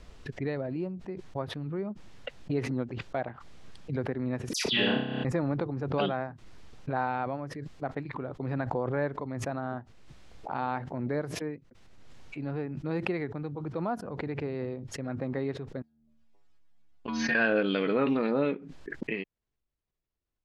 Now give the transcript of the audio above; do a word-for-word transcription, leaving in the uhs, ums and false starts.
se tira de valiente o hace un ruido y el señor dispara y lo termina asesinando. En ese momento comienza toda la, la, vamos a decir, la película. Comienzan a correr, comienzan a, a esconderse y no sé, no sé, ¿quiere que cuente un poquito más o quiere que se mantenga ahí el suspenso? O sea, la verdad, la verdad, eh,